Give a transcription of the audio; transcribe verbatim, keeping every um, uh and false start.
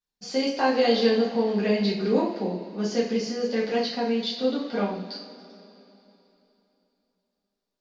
Você está viajando com um grande grupo? Você precisa ter praticamente tudo pronto.